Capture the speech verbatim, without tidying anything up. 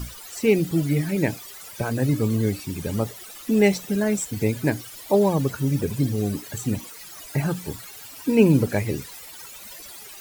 ꯁꯦꯟ ꯄꯨꯒꯦ ꯍꯥꯏꯅ ꯇꯥꯟꯅꯔꯤꯕ ꯃꯤꯑꯣꯏꯁꯤꯡꯒꯤꯗꯃꯛ ꯅꯦꯁꯅꯦꯂꯥꯏꯖ ꯕꯦꯡꯛꯅ ꯑꯋꯥꯕ ꯈꯪꯕꯤꯗꯕꯒꯤ ꯃꯑꯣꯡ ꯑꯁꯤꯅ ꯑꯩꯍꯥꯛꯄꯨ ꯅꯤꯡꯕ ꯀꯥꯏꯍꯜꯂꯤ꯫